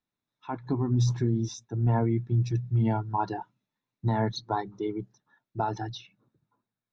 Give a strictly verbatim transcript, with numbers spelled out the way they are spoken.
Hardcover mysteries "The Mary Pinchot Meyer Murder", narrated by David Baldacci.